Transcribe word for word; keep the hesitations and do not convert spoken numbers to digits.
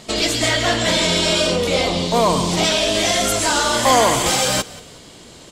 Just never make it. Uh.